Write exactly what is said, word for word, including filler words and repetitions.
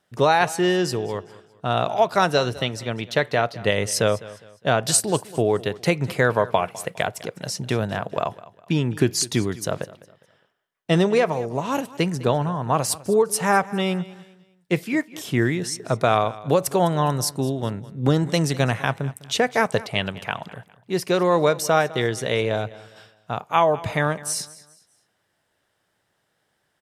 glasses or uh, all kinds of other things are going to be checked out today. So uh, just look forward to taking care of our bodies that God's given us and doing that well, being good stewards of it. And then we have a lot of things going on, a lot of sports happening. If you're curious about what's going on in the school and when things are going to happen, check out the Tandem calendar. You just go to our website. There's a uh, uh, Our Parents